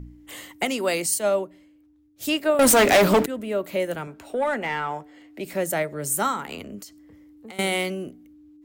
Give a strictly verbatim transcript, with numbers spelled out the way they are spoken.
Anyway, so he goes like, I hope you'll be okay that I'm poor now because I resigned. Mm-hmm. And